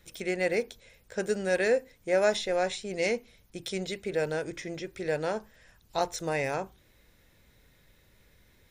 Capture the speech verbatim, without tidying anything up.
etkilenerek kadınları yavaş yavaş yine ikinci plana, üçüncü plana atmaya,